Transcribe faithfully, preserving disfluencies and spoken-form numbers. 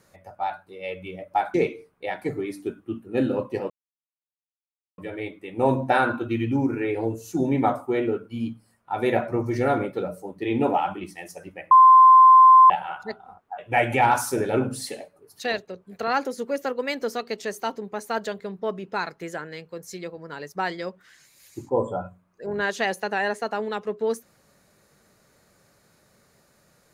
parte è di è parte e anche questo è tutto nell'ottica ovviamente non tanto di ridurre i consumi, ma quello di avere approvvigionamento da fonti rinnovabili senza dipendere da, dai gas della Russia. Ecco. Certo, tra l'altro su questo argomento so che c'è stato un passaggio anche un po' bipartisan in Consiglio Comunale, sbaglio? Su cosa? Una, cioè, è stata, era stata una proposta